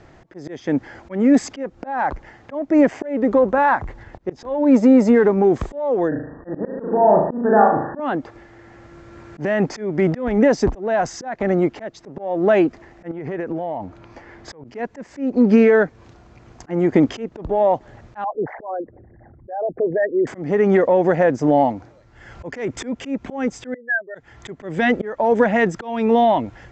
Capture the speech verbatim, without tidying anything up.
position. When you skip back, don't be afraid to go back. It's always easier to move forward and hit the ball and keep it out in front than to be doing this at the last second and you catch the ball late and you hit it long. So get the feet in gear and you can keep the ball out in front. That'll prevent you from hitting your overheads long. Okay, two key points to remember to prevent your overheads going long.